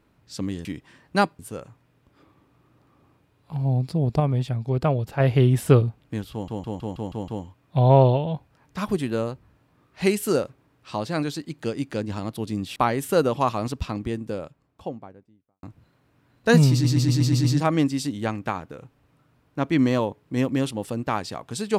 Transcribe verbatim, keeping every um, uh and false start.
什么颜色？那色哦，这我倒没想过，但我猜黑色。没有错，错错错错错错。哦，大家会觉得黑色好像就是一格一格，你好像坐进去；白色的话，好像是旁边的空白的地方。但是其实其实其实其实它面积是一样大的，那并没有没有没有什么分大小，可是就